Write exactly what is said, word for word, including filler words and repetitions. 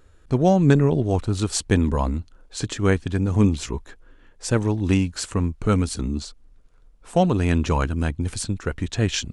The warm mineral waters of Spinbronn, situated in the Hunsrück, several leagues from Pirmasens, formerly enjoyed a magnificent reputation.